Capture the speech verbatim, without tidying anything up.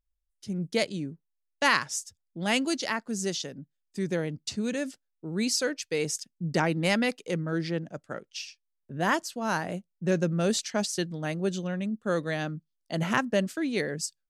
can get you fast language acquisition through their intuitive, research-based, dynamic immersion approach. That's why they're the most trusted language learning program and have been for years